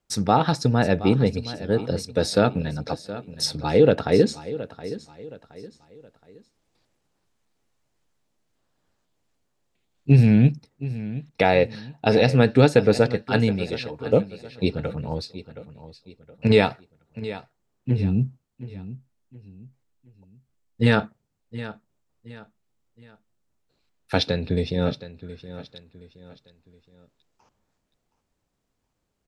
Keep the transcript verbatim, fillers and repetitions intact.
Zwar hast du mal erwähnt, wenn ich mich nicht irre, dass Berserk in deiner Top zwei oder drei ist. Mhm, mhm, geil. Also erstmal, du hast ja Berserk den Anime geschaut, oder? Gehe ich mal davon aus. Ja, ja. Mhm, mhm, ja, ja, ja, ja. Verständlich, ja.